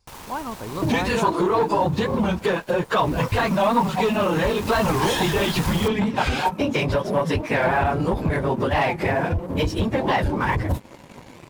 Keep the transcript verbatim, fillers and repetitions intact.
Dit is wat Europa op dit moment uh, kan. En kijk nou nog eens een keer naar dat hele kleine rot-ideetje voor jullie. Ik denk dat wat ik uh, nog meer wil bereiken is impact blijven maken.